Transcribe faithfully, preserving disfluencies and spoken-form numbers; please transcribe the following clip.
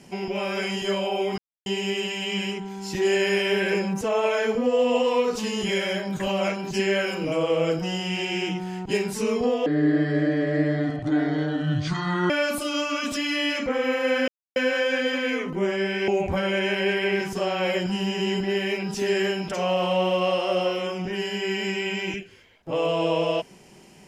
唯有你，现在我亲眼看见了你，因此我觉自己卑微，不配在你面前站立。啊